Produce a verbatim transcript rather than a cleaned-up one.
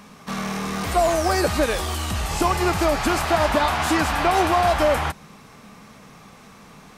Oh, wait a minute. Sonya Deville just found out she is no longer